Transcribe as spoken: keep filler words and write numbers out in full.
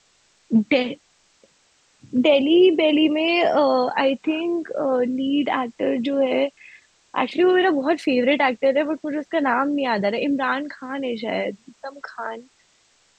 दे, दिल्ली बेली में I think lead actor जो है, एक्चुअली वो मेरा बहुत फेवरेट एक्टर है, बट मुझे उसका नाम नहीं याद आ रहा है। इमरान खान है शायद, सम खान।